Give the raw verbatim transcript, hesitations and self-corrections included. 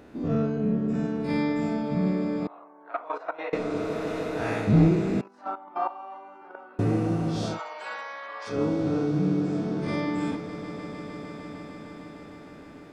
然后下面在你苍老的脸上皱纹。